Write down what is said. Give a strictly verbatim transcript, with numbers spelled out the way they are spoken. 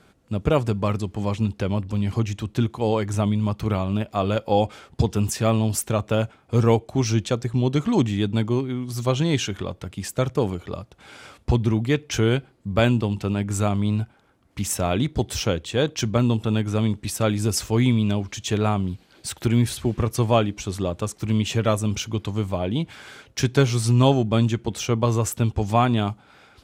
naprawdę bardzo poważny temat, bo nie chodzi tu tylko o egzamin maturalny, ale o potencjalną stratę roku życia tych młodych ludzi, jednego z ważniejszych lat, takich startowych lat. Po drugie, czy będą ten egzamin pisali? Po trzecie, czy będą ten egzamin pisali ze swoimi nauczycielami, z którymi współpracowali przez lata, z którymi się razem przygotowywali? Czy też znowu będzie potrzeba zastępowania